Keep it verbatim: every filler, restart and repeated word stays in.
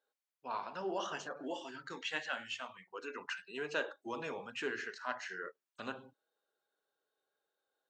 哇，那我好像我好像更偏向于像美国这种成绩，因为在国内我们确实是它只可能